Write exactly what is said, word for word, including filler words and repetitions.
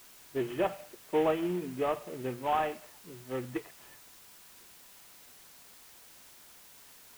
The just plain got the right verdict.